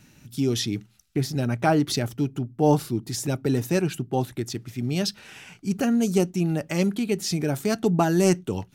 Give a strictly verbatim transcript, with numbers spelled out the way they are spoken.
οικείωση και στην ανακάλυψη αυτού του πόθου, στην απελευθέρωση του πόθου και της επιθυμίας, ήταν για την Έμκε, για τη συγγραφέα, το μπαλέτο.